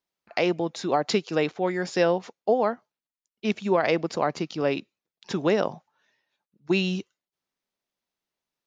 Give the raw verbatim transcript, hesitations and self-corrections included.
able to articulate for yourself, or if you are able to articulate too well, we